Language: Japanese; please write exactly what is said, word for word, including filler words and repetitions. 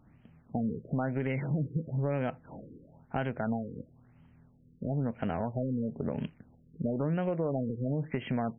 気まぐれなところがあるかな、あるのかな、わかんないけど、まあ、いろんなことをなんか話してしまっ